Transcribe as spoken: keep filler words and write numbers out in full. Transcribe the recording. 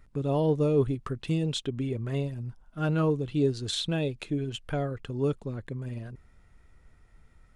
But although he pretends to be a man, I know that he is a snake who has power to look like a man.